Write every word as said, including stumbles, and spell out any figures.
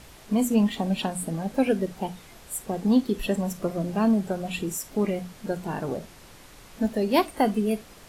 My zwiększamy szanse na to, żeby te składniki przez nas pożądane do naszej skóry dotarły. No to jak ta dieta